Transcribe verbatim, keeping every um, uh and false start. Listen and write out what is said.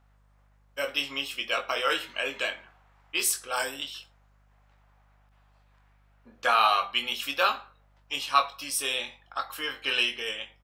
werde ich mich wieder bei euch melden. Bis gleich. Da bin ich wieder. Ich habe diese Aquargelege